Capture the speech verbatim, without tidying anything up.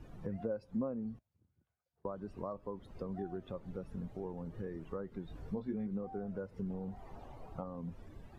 invest money. Why just a lot of folks don't get rich off investing in four oh one Ks, right? Because most people don't even know what they're investing in. Um,